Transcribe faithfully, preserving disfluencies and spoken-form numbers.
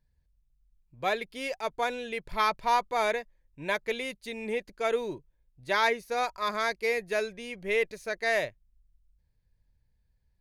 बल्कि अपन लिफाफापर नकली चिन्हित करू जाहिसँ अहाँकेँ जल्दी भेटि सकय।